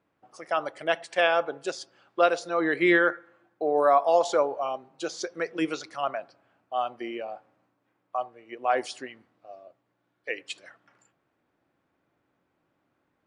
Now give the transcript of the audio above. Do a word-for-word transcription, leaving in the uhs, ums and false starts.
click on the Connect tab and just let us know you're here, or uh, also um, just leave us a comment on the, uh, on the live stream uh, page there.